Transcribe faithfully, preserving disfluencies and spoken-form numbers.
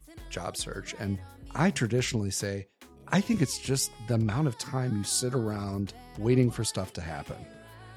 job search. And I traditionally say, I think it's just the amount of time you sit around waiting for stuff to happen.